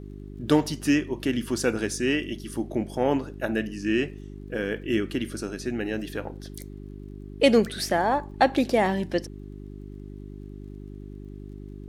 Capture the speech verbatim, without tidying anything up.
d'entités auxquelles il faut s'adresser et qu'il faut comprendre, analyser euh, et auxquelles il faut s'adresser de manière différente. Et donc tout ça, appliqué à Harry Potter.